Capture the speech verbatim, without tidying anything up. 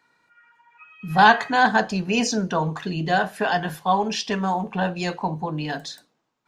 Wagner hat die Wesendonck-Lieder für eine Frauenstimme und Klavier komponiert.